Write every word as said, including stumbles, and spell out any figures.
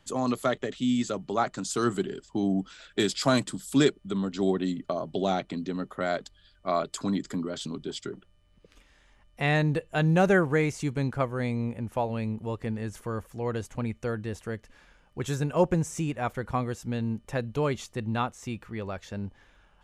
on the fact that he's a black conservative who is trying to flip the majority uh, black and Democrat uh, twentieth congressional district. And another race you've been covering and following, Wilkin, is for Florida's twenty-third district, which is an open seat after Congressman Ted Deutsch did not seek re-election.